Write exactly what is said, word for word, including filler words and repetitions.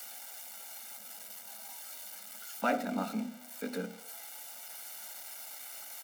Weitermachen, bitte.